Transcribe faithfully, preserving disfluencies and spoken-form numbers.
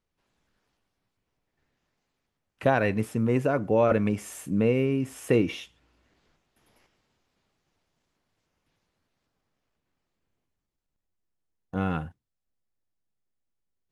Cara, é nesse mês agora, mês, mês seis. Ah,